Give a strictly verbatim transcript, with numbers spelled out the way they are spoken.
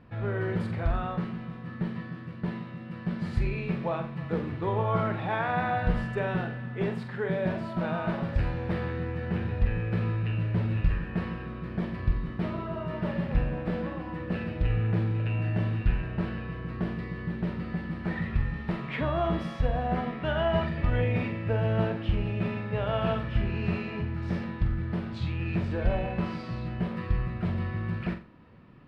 Birds come, see what the Lord has done. It's Christmas. Come celebrate the King of Kings, Jesus.